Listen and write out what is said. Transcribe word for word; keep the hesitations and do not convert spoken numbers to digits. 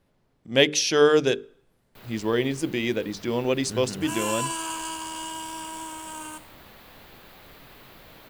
make sure that he's where he needs to be, that he's doing what he's supposed mm-hmm. to be doing.